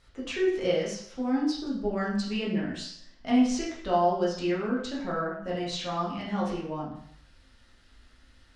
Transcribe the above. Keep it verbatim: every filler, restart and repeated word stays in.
The truth is, Florence was born to be a nurse, and a sick doll was dearer to her than a strong and healthy one.